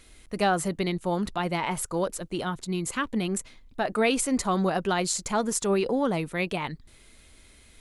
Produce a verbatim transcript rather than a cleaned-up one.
The girls had been informed by their escorts of the afternoon's happenings, but Grace and Tom were obliged to tell the story all over again.